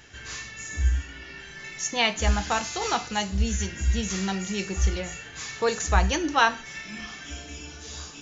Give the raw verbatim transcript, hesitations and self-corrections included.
Снятие на форсунках на дизельном двигателе Volkswagen два.